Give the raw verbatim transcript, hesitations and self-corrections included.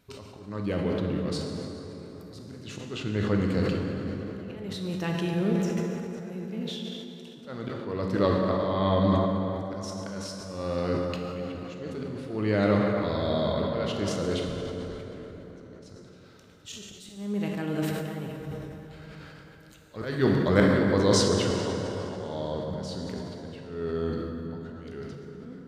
Akkor nagyjából tudjuk azt. Az is fontos, hogy még hagyni kell ki. Igen, és miután kihűlt a hűvés? Utána gyakorlatilag a, ezt, ezt a, ismét egy fóliára, a leveles tésztára és és mire kell odafigyelni? A legjobb, a legjobb az az, hogy